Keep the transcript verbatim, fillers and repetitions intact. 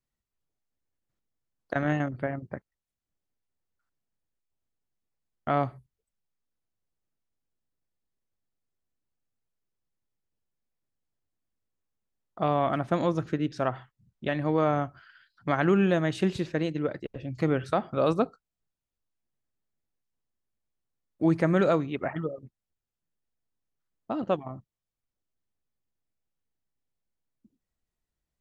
تمام فهمتك. اه. اه انا فاهم قصدك في دي بصراحة. يعني هو معلول ما يشيلش الفريق دلوقتي عشان كبر، صح ده قصدك؟ ويكملوا قوي يبقى حلو قوي. اه طبعا.